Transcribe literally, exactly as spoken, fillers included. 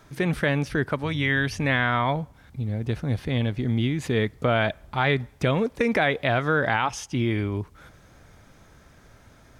We've been friends for a couple of years now. You know, definitely a fan of your music, but I don't think I ever asked you